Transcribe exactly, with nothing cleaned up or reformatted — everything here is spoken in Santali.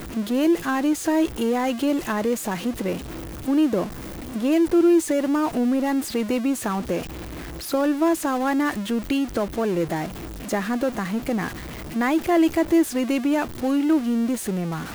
ᱜᱮᱞ ᱟᱨᱮ ᱥᱟᱭ ᱮᱭᱟᱭ ᱜᱮᱞ ᱟᱨᱮ ᱥᱟᱹᱦᱤᱛ ᱨᱮ ᱩᱱᱤ ᱫᱚ ᱜᱮᱞ ᱛᱩᱨᱩᱭ ᱥᱮᱨᱢᱟ ᱩᱢᱮᱨᱟᱱ ᱥᱨᱤᱫᱮᱵᱤ ᱥᱟᱣᱛᱮ ᱥᱚᱞᱵᱷᱟ ᱥᱟᱣᱟᱱᱼᱟᱜ ᱡᱩᱴᱤᱭ ᱛᱚᱯᱚᱞ ᱞᱮᱫᱟᱭ, ᱡᱟᱦᱟᱸ ᱫᱚ ᱛᱟᱦᱮᱸᱠᱟᱱᱟ ᱱᱟᱭᱤᱠᱟ ᱞᱮᱠᱟᱛᱮ ᱥᱨᱤᱫᱮᱵᱤᱭᱟᱜ ᱯᱩᱭᱞᱩ ᱦᱤᱱᱫᱤ ᱥᱤᱱᱮᱢᱟ ᱾